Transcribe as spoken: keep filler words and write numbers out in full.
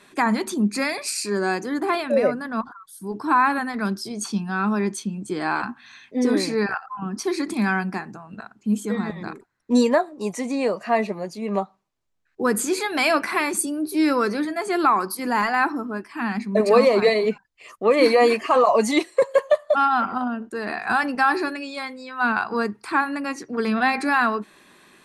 感觉挺真实的，就是它也没有对，那种很浮夸的那种剧情啊或者情节啊，就嗯是嗯，确实挺让人感动的，挺喜欢的。嗯，你呢？你最近有看什么剧吗？我其实没有看新剧，我就是那些老剧来来回回看，什么哎，我《甄嬛》。也愿意，我也愿意看老剧。嗯嗯，对。然后你刚刚说那个燕妮嘛，我她那个《武林外传》，我